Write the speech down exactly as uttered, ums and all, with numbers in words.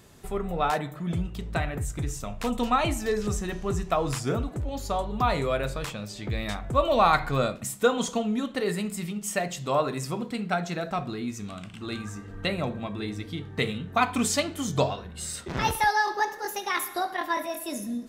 formulário que o link tá aí na descrição. Quanto mais vezes você depositar usando o cupom Saulo, maior é a sua chance de ganhar. Vamos lá, clã. Estamos com mil trezentos e vinte e sete dólares. Vamos tentar direto a Blaze, mano. Blaze. Tem alguma Blaze aqui? Tem. quatrocentos dólares. Aí, Saulão, quanto você gastou pra fazer esses